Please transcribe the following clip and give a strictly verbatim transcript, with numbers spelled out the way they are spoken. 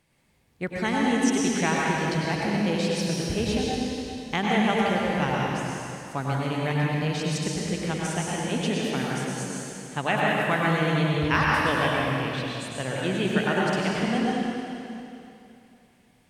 Your plan needs to be crafted into recommendations for the patient and their healthcare providers. Formulating recommendations typically comes second nature to pharmacists. However, formulating impactful recommendations that are easy for others to implement